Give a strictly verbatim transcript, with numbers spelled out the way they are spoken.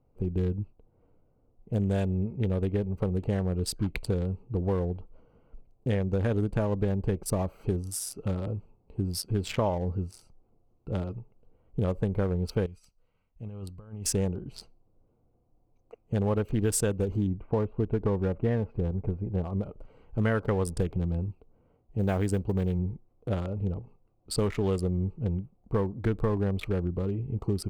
they did. And then, you know, they get in front of the camera to speak to the world. And the head of the Taliban takes off his uh, his his shawl, his uh, you know, thing covering his face, and it was Bernie Sanders. And what if he just said that he forcefully took over Afghanistan because, you know, America wasn't taking him in, and now he's implementing uh, you know, socialism and pro- good programs for everybody, inclusive